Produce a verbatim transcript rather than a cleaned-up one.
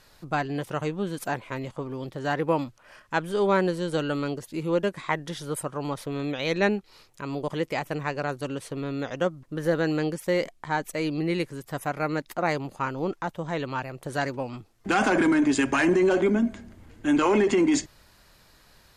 ባልነት ረኺቡ ዝጻንሐን ይኽብሉ እንተዛሪቦም ኣብዚ እዋን እዚ ዘሎ መንግስቲ ህወደግ ሓድሽ ዝፈርሞ ስምምዕ የለን ኣብ መንጎ ክልቲአተን ሃገራት ዘሎ ስምምዕ ዶብ ብዘበን መንግስቲ ሃጸይ ምኒልክ ዝተፈረመ ጥራይ ምዃኑን አቶ ኃይለ ማርያም ተዛሪቦም That agreement is a binding agreement and the only thing is